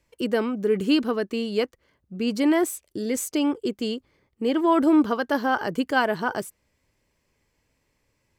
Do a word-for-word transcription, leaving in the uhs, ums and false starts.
इदं दृढीभवति यत् business listing इति निर्वोढुं भवतः अधिकारः अस्ति।